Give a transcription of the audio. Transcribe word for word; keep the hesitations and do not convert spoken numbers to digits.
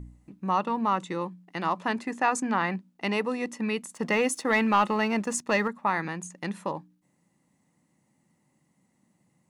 Model module in Allplan two thousand nine enable you to meet today's terrain modeling and display requirements in full.